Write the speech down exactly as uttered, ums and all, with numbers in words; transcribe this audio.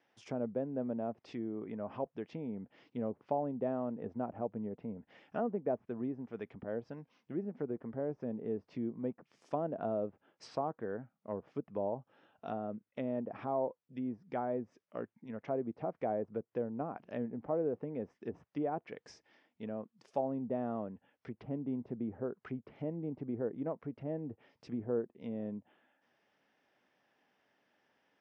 trying to bend them enough to, you know, help their team. You know, falling down is not helping your team. I don't think that's the reason for the comparison. The reason for the comparison is to make fun of soccer or football, um, and how these guys are, you know, try to be tough guys, but they're not. And, and part of the thing is, is theatrics, you know, falling down, pretending to be hurt, pretending to be hurt. You don't pretend to be hurt in